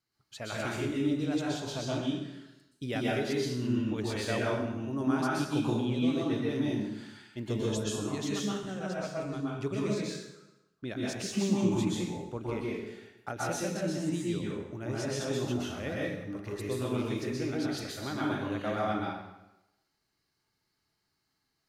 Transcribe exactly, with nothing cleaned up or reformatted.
O sea, la, o sea, gente tiene las cosas aquí y a veces pues, pues era un, uno más y con miedo de meterme en todo esto. ¿No? Es una de las partes más... Yo creo que es... Mira, mira es que es muy inclusivo, porque al ser tan sencillo, una vez se sabe lo usa, ¿eh? Porque esto es lo que dices en la sexta semana, cuando acababan la...